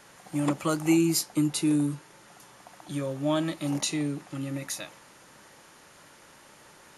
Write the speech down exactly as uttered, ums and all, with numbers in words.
You want to plug these into your one and two on your mixer.